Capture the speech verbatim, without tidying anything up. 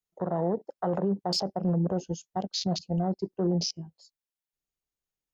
Corregut, el riu passa per nombrosos parcs nacionals i provincials.